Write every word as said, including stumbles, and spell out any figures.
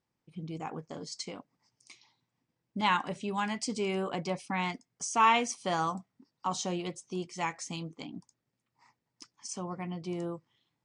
You can do that with those too. Now, if you wanted to do a different size fill, I'll show you it's the exact same thing. So we're going to do